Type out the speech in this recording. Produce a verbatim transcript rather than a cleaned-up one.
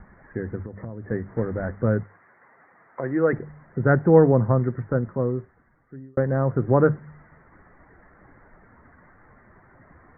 here because they'll probably take a quarterback. But are you like, is that door one hundred percent closed for you right now? Because what if